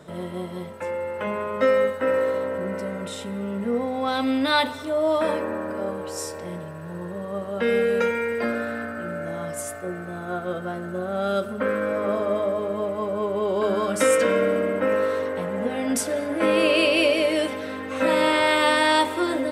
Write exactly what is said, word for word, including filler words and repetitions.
Don't you know I'm not your ghost anymore? You lost the love I love most. I learned to live half alone.